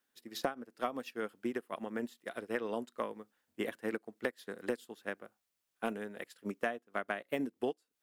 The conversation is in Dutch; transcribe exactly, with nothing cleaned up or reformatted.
die we samen met de traumachirurgen bieden voor allemaal mensen die uit het hele land komen, die echt hele complexe letsels hebben aan hun extremiteiten, waarbij en het bot